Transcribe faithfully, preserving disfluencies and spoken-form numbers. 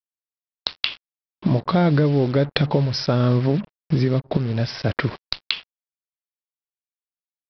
mukaaga bw'ogattako musanvu ziba kkumi na ssatu.